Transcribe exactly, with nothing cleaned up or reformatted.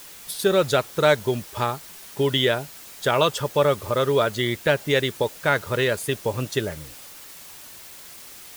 ରହସ୍ୟର ଯାତ୍ରା ଗୁମ୍ଫା, କୁଡ଼ିଆ, ଚାଳଛପର ଘରରୁ ଆଜି ଇଟା ତିଆରି ପକ୍କା ଘରେ ଆସି ପହଞ୍ଚିଲାଣି।